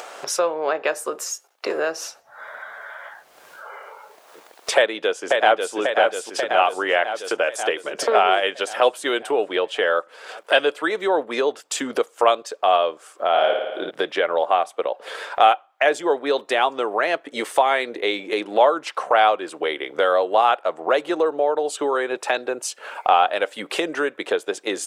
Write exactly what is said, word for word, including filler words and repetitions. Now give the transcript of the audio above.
So I guess let's do this. Teddy does his Teddy absolute does his, best to not react to that statement. Uh, it just helps you into a wheelchair. And the three of you are wheeled to the front of uh, the general hospital. Uh, as you are wheeled down the ramp, you find a, a large crowd is waiting. There are a lot of regular mortals who are in attendance, uh, and a few kindred, because this is